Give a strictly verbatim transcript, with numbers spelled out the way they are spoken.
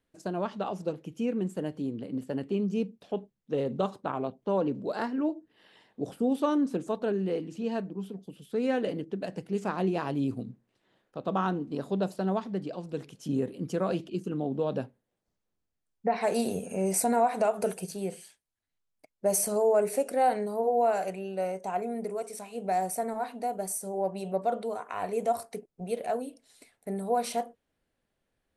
سنة واحدة أفضل كتير من سنتين، لأن سنتين دي بتحط ضغط على الطالب وأهله، وخصوصا في الفترة اللي فيها الدروس الخصوصية، لأن بتبقى تكلفة عالية عليهم. فطبعا ياخدها في سنة واحدة دي أفضل كتير. انت رأيك إيه في الموضوع ده؟ ده حقيقي، سنة واحدة أفضل كتير. بس هو الفكرة ان هو التعليم دلوقتي صحيح بقى سنة واحدة، بس هو بيبقى برضو عليه ضغط كبير قوي في ان هو شتت